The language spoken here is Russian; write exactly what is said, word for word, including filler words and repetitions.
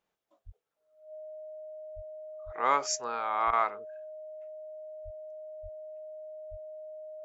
Красная Армия.